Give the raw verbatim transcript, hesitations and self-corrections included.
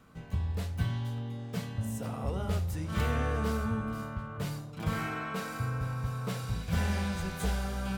It's all up to you.